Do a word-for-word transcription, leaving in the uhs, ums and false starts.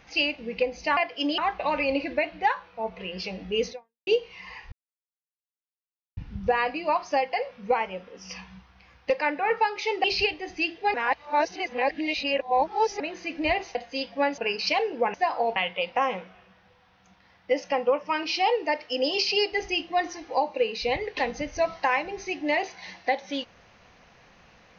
state, we can start inhibit or inhibit the operation based on the value of certain variables. The control function initiate the sequence first is initiate opposing signals at sequence operation once the operated time. This control function that initiate the sequence of operation consists of timing signals that sequence